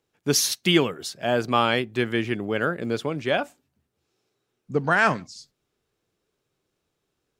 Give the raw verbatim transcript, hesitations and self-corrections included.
the Steelers as my division winner in this one. Jeff? The Browns.